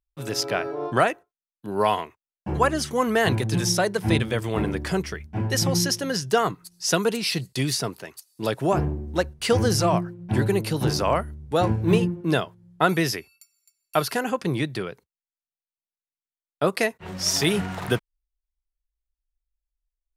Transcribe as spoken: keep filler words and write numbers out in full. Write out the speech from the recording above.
of this guy, right? Wrong. Why does one man get to decide the fate of everyone in the country? This whole system is dumb. Somebody should do something. Like what? Like kill the Tsar. You're gonna kill the Tsar? Well, me? No. I'm busy. I was kinda hoping you'd do it. Okay. See? The